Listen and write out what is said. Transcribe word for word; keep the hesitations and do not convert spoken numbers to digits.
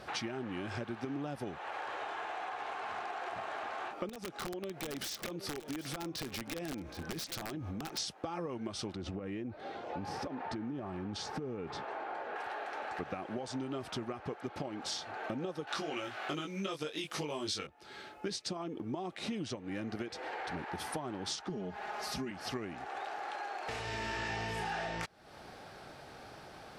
Giagna headed them level. Another corner gave Scunthorpe the advantage again. This time, Matt Sparrow muscled his way in and thumped in the Irons' third. But that wasn't enough to wrap up the points. Another corner and another equaliser. This time, Mark Hughes on the end of it to make the final score three three.